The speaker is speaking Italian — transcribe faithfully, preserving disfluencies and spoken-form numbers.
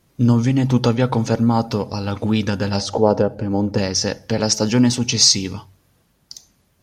Non viene tuttavia confermato alla guida della squadra piemontese per la stagione successiva.